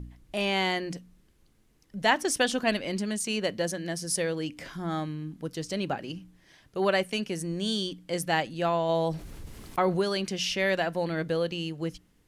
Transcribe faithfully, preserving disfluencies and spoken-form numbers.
And that's a special kind of intimacy that doesn't necessarily come with just anybody. But what I think is neat is that y'all are willing to share that vulnerability with